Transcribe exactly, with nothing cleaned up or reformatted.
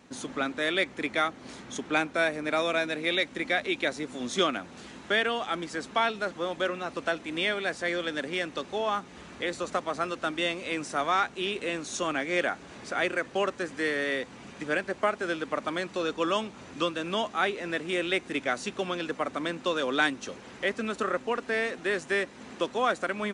su planta eléctrica, su planta generadora de energía eléctrica y que así funciona. Pero a mis espaldas podemos ver una total tiniebla, se ha ido la energía en Tocoa. Esto está pasando también en Sabá y en Zonaguera. O sea, hay reportes de diferentes partes del departamento de Colón donde no hay energía eléctrica, así como en el departamento de Olancho. Este es nuestro reporte desde Tocoa. Estaremos